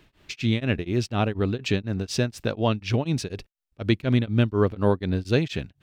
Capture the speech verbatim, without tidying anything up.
Christianity is not a religion in the sense that one joins it by becoming a member of an organization.